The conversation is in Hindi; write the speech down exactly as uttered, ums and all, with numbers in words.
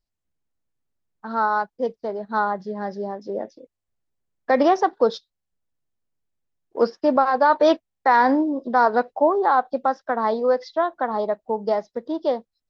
हाँ फिर चलिए, हाँ जी हाँ जी हाँ जी हाँ जी। कट गया सब कुछ। उसके बाद आप एक पैन डाल रखो, या आपके पास कढ़ाई हो एक्स्ट्रा, कढ़ाई रखो गैस पे, ठीक है।